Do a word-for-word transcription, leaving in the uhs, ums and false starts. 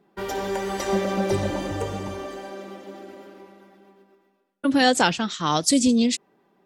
众朋友早上好，最近您